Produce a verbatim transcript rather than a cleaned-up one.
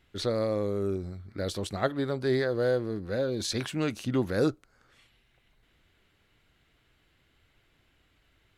Så øh, lad os dog snakke lidt om det her. Hvad, hvad seks hundrede kilo hvad?